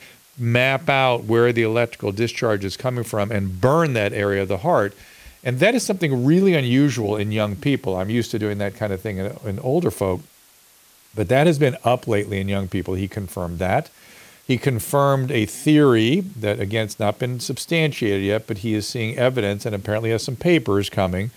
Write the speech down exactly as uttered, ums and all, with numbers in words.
map out where the electrical discharge is coming from and burn that area of the heart. And that is something really unusual in young people. I'm used to doing that kind of thing in, in older folk, but that has been up lately in young people. He confirmed that. He confirmed a theory that, again, it's not been substantiated yet, but he is seeing evidence and apparently has some papers coming